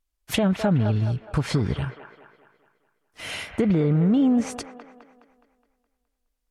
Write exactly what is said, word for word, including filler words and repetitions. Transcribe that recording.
för en familj på fyra. Det blir minst